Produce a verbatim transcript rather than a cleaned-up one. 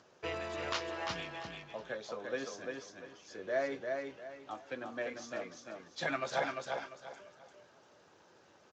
Okay, so okay, listen, so listen. Today, today, I'm finna make some.